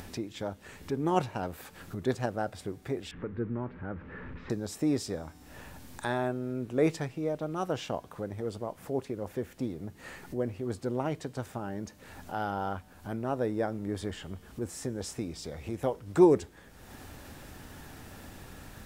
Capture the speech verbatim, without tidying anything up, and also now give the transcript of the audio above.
teacher did not have, who did have absolute pitch, but did not have synesthesia. And later he had another shock when he was about fourteen or fifteen, when he was delighted to find uh, another young musician with synesthesia. He thought, good,